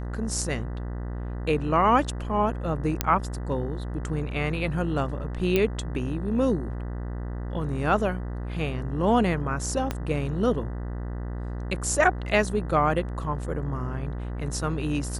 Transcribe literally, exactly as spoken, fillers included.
consent. A large part of the obstacles between Annie and her lover appeared to be removed. On the other hand, Lorna and myself gained little, except as regarded comfort of mind and some ease